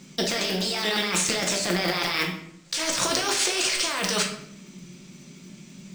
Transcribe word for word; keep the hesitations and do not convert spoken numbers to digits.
اینطوری بیان و محصولاتش رو ببرن. کت خدا فکر کرد و